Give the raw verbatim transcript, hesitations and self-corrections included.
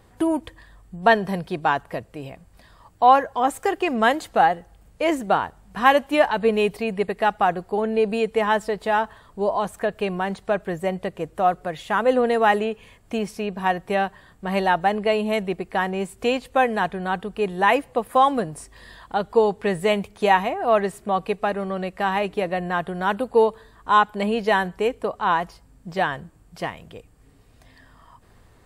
टूट बंधन की बात करती है। और ऑस्कर के मंच पर इस बार भारतीय अभिनेत्री दीपिका पादुकोण ने भी इतिहास रचा। वो ऑस्कर के मंच पर प्रेजेंटर के तौर पर शामिल होने वाली तीसरी भारतीय महिला बन गई हैं। दीपिका ने स्टेज पर नाटू नाटू के लाइव परफॉर्मेंस को प्रेजेंट किया है और इस मौके पर उन्होंने कहा है कि अगर नाटू नाटू को आप नहीं जानते तो आज जान जाएंगे।